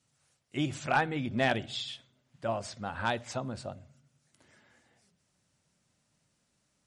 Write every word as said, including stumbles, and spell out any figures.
Ich freue mich närrisch, dass wir heute zusammen sind.